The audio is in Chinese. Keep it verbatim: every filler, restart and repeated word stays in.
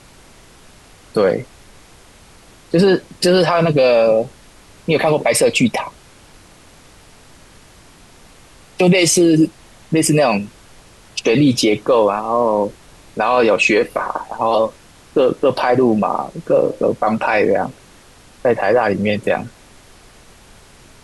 对，就是就是他那个，你有看过白色巨塔？就类似类似那种权力结构，然后然后有学法，然后各各派路嘛，各各帮派这样，在台大里面这样。